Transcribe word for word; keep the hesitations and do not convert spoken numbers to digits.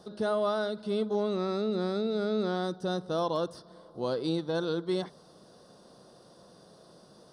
كواكب انتثرت وإذا البحار